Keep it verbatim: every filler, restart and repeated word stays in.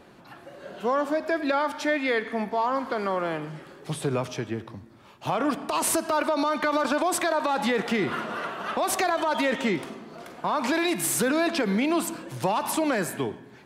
Որովհետև լավ չէր երգում, պարոն տնօրեն։ Ո՞նց է լավ չէր երգում։ հարյուր տասը տարվա մանկավարժը ո՞նց կարա վատ երգի։ Ո՞նց կարա վատ երգի։ Անգլերենից զրո էլ չէ, մինուս վաթսուն ես դու։